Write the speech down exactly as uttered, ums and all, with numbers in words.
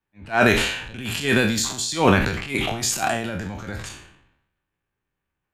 richieda discussione, perché questa è la democrazia.